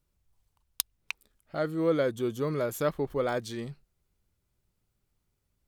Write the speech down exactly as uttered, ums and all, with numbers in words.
hafi wole dzodzom le seƒoƒo la dzi.